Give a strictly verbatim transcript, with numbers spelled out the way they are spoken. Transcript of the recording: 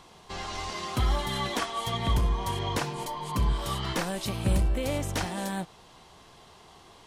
What'd you hit this time?